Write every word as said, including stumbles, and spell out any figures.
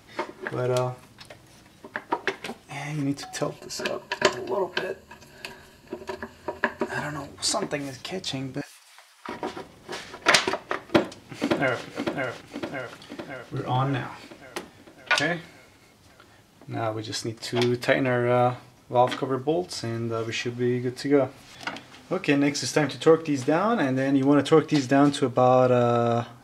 But uh, yeah, you need to tilt this up a little bit. I don't know, something is catching, but there, there, there, there. We're on now. Okay. Now we just need to tighten our uh, valve cover bolts, and uh, we should be good to go. Okay, next it's time to torque these down, and then you want to torque these down to about uh,